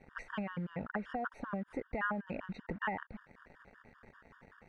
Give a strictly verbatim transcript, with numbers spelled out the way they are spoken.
Hang on, I saw someone sit down on the edge of the bed.